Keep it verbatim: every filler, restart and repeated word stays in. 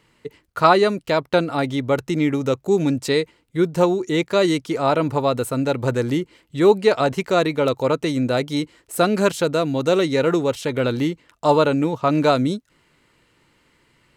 ಖಾಯಂ ಕ್ಯಾಪ್ಟನ್ ಆಗಿ ಬಡ್ತಿ ನೀಡುವುದಕ್ಕೂ ಮುಂಚೆ, ಯುದ್ಧವು ಏಕಾಏಕಿ ಆರಂಭವಾದ ಸಂದರ್ಭದಲ್ಲಿ ಯೋಗ್ಯ ಅಧಿಕಾರಿಗಳ ಕೊರತೆಯಿಂದಾಗಿ ಸಂಘರ್ಷದ ಮೊದಲ ಎರಡು ವರ್ಷಗಳಲ್ಲಿ ಅವರನ್ನು ಹಂಗಾಮಿ